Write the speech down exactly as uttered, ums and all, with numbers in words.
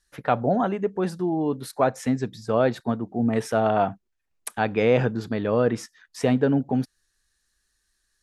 ficar bom ali depois do, dos quatrocentos episódios, quando começa a, a guerra dos melhores. Você ainda não